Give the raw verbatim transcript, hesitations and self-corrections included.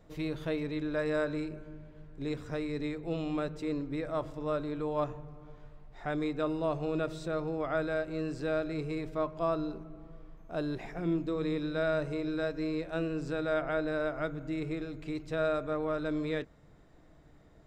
في خير الليالي لخير أمة بأفضل لغة. حمد الله نفسه على إنزاله فقال: الحمد لله الذي أنزل على عبده الكتاب ولم يجعل